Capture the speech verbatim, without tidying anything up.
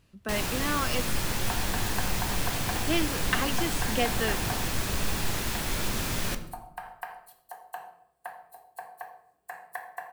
But you know, it's his. I just get the.